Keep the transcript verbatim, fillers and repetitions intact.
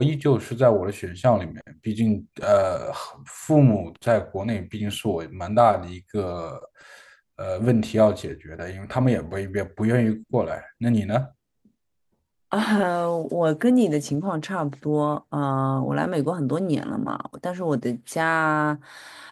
依旧是在我的选项里面，毕竟呃，父母在国内毕竟是我蛮大的一个呃问题要解决的，因为他们也不也不愿意过来。那你呢？啊，我跟你的情况差不多啊，我来美国很多年了嘛，但是我的家